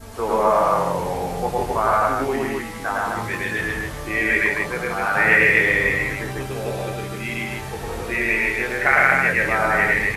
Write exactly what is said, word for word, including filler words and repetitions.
poco fa lui diciamo, deve, deve confermare questo posto, quindi deve cercare di arrivare